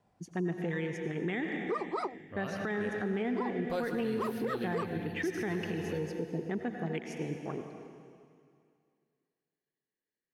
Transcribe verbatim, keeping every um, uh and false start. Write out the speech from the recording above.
A nefarious nightmare. Best friends Amanda and Courtney dive into true crime cases with an empathetic standpoint.